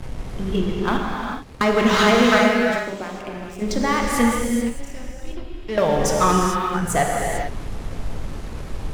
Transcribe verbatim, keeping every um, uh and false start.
Yeah. I would highly recommend you go back and listen to that, since this episode builds on the concept